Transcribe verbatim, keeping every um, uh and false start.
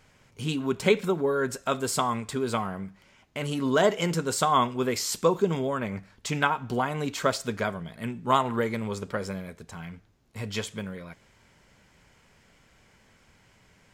He would tape the words of the song to his arm, and he led into the song with a spoken warning to not blindly trust the government. And Ronald Reagan was the president at the time, had just been reelected.